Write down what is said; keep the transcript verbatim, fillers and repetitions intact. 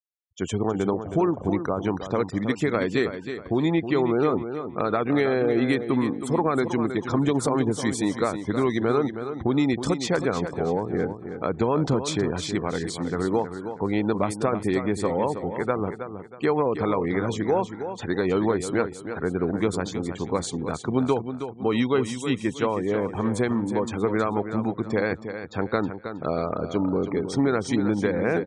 저 죄송한데 너무 콜 보니까 좀 부탁을 드리고 이렇게 가야지 본인이 깨우면은 아, 나중에 이게 좀 서로 간에 좀 감정 싸움이 될 수 있으니까 되도록이면은 본인이 터치하지 않고 예, 아, don't touch 하시기 바라겠습니다. 그리고 거기 있는 마스터한테 얘기해서 뭐 깨달라 깨워달라고 얘기를 하시고 자리가 여유가 있으면 다른 데로 옮겨서 하시는 게 좋을 것 같습니다. 그분도 뭐 이유가 있을 수 있겠죠. 예, 밤샘 뭐 작업이나 뭐 공부 끝에 잠깐 아, 좀 뭐 이렇게 숙면할 수 있는데